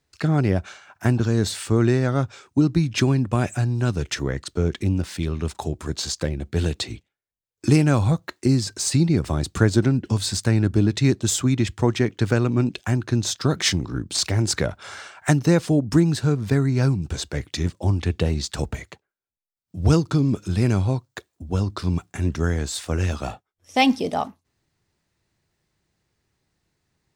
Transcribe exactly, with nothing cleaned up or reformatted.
Scania, Andreas Folera, will be joined by another true expert in the field of corporate sustainability. Lena Höck is Senior Vice President of Sustainability at the Swedish Project Development and Construction Group Skanska, and therefore brings her very own perspective on today's topic. Welcome Lena Höck, welcome Andreas Folera. Thank you, Don.